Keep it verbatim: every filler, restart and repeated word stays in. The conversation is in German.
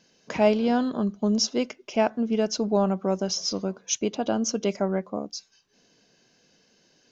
Kilian und Brunswick kehrten wieder zu Warner Brothers zurück, später dann zu Decca Records.